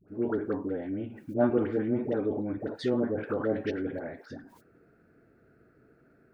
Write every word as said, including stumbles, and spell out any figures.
risolve i problemi, dando riferimenti alla documentazione per correggere le carenze.